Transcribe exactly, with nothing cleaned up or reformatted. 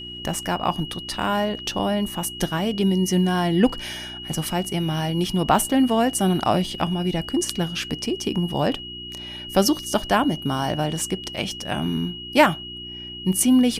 Das gab auch einen total tollen, fast dreidimensionalen Look. Also falls ihr mal nicht nur basteln wollt, sondern euch auch mal wieder künstlerisch betätigen wollt, versucht's doch damit mal, weil das gibt echt, ähm, ja, einen ziemlich